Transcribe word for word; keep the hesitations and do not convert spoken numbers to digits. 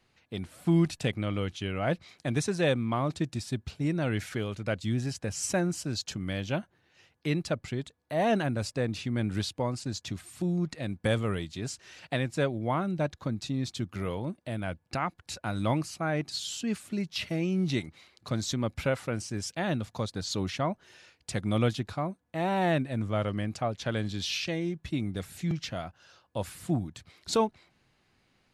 in food technology, right? And this is a multidisciplinary field that uses the senses to measure, interpret, and understand human responses to food and beverages. And it's a one that continues to grow and adapt alongside swiftly changing consumer preferences and, of course, the social, technological, and environmental challenges shaping the future of food. So